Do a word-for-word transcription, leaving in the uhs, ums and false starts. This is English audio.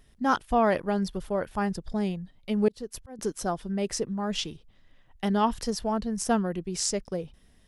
Not far it runs before it finds a plain, in which it spreads itself and makes it marshy, and oft has wanton summer to be sickly.